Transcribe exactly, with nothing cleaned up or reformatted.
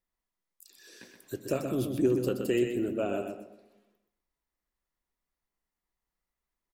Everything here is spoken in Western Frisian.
It takomstbyld dat tekene waard.